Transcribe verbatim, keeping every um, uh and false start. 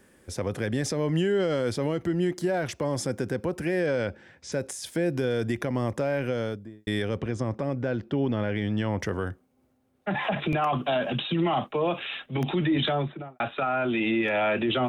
Ça va très bien. Ça va mieux, euh, ça va un peu mieux qu'hier, je pense. Tu n'étais pas très euh, satisfait de, des commentaires euh, des représentants d'Alto dans la réunion, Trevor. Non, absolument pas. Beaucoup des gens aussi dans la salle et euh, des gens